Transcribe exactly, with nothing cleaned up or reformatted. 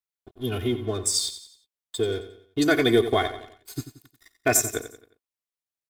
you know, he wants to, he's not going to go quiet. That's the thing.